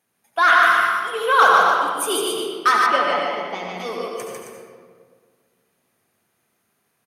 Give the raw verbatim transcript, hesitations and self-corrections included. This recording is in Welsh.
Bach i roi i ti ar gyfer y ben-blwydd.